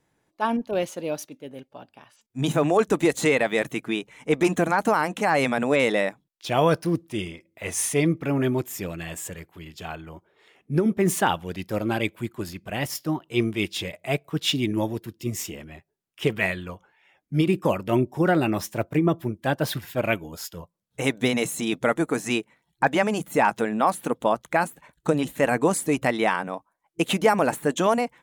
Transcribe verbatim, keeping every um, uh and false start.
Tanto essere ospite del podcast. Mi fa molto piacere averti qui e bentornato anche a Emanuele. Ciao a tutti, è sempre un'emozione essere qui, Giallo. Non pensavo di tornare qui così presto e invece eccoci di nuovo tutti insieme. Che bello! Mi ricordo ancora la nostra prima puntata sul Ferragosto. Ebbene sì, proprio così. Abbiamo iniziato il nostro podcast con il Ferragosto italiano e chiudiamo la stagione